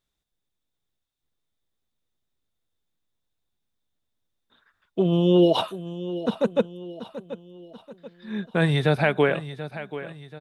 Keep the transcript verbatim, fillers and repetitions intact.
哇哇哇！那你这太贵了。